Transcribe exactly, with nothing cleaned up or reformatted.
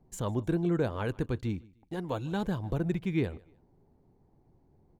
സമുദ്രങ്ങളുടെ ആഴത്തെപ്പറ്റി ഞാൻ വല്ലാതെ അമ്പരന്നിരിക്കുകയാണ്.